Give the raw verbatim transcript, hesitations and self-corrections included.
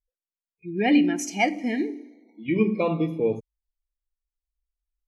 You really must help him. You will come before.